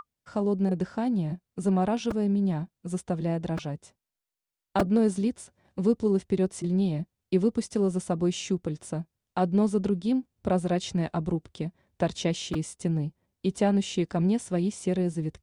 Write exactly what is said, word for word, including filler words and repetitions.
Холодное дыхание, замораживая меня, заставляя дрожать. Одно из лиц выплыло вперед сильнее и выпустило за собой щупальца, одно за другим прозрачные обрубки, торчащие из стены и тянущие ко мне свои серые завитки.